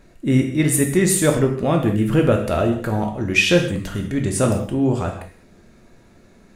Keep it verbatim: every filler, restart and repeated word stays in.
Et ils étaient sur le point de livrer bataille quand le chef d'une tribu des alentours